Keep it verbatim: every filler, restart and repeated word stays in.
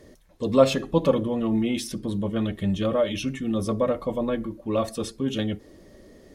"Podlasiak potarł dłonią miejsce pozbawione kędziora i rzucił na zabarakowanego kulawca spojrzenie